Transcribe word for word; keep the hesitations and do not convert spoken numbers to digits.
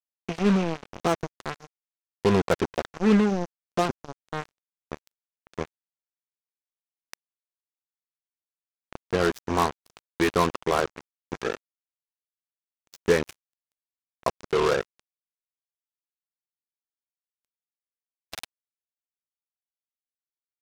Gunung Pamukang, Gunung Katupak, Gunung Pamukang. There is a mountain we don't climb the stench of the rain.